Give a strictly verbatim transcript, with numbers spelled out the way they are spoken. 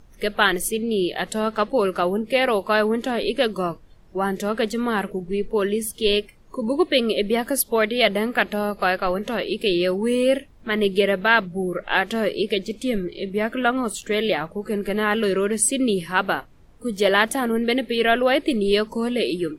ke pan Sydney ato kapol ka un kero ka un to ike gok wan to ka jamar ku gwi police kek ku bugu ping e biaka sport ya dan ka to ka ka un to ike ye wir manigere babur ato ike jitim e biaka long Australia ku ken kana lo road Sydney haba ku jalata nun bene pira luai tini ye ko le yum